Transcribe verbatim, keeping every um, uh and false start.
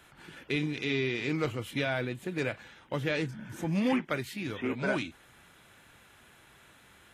en, eh, en lo social, etcétera. O sea, es, fue muy parecido, sí, pero muy...